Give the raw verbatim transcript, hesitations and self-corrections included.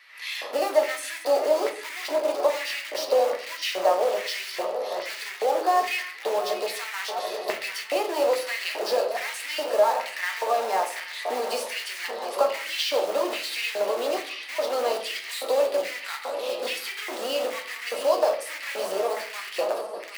Глядя и Элис смотрит вот что, доволен, Омка тот же персонаж. Теперь на его уже играет новое мясо. Ну, действительно, в как еще блюде нового меню можно найти столько. Есть другие фото визированных пакетов.